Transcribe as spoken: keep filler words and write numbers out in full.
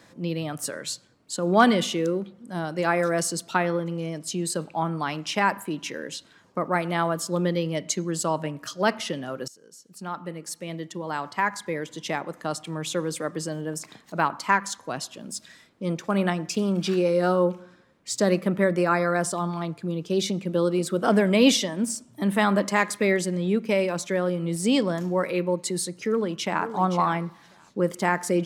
need answers. So one issue, uh, the I R S is piloting its use of online chat features, but right now it's limiting it to resolving collection notices. It's not been expanded to allow taxpayers to chat with customer service representatives about tax questions. In twenty nineteen, G A O study compared the I R S online communication capabilities with other nations and found that taxpayers in the U K, Australia, and New Zealand were able to securely chat online with tax agents